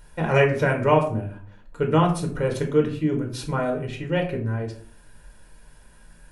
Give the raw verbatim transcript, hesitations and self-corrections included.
Alexandrovna could not suppress a good-humoured smile as she recognized